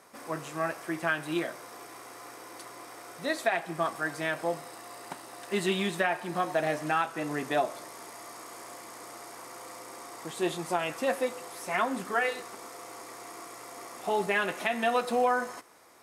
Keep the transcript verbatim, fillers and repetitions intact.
or just run it three times a year. This vacuum pump, for example, is a used vacuum pump that has not been rebuilt. Precision Scientific, sounds great, pulls down a ten millitor.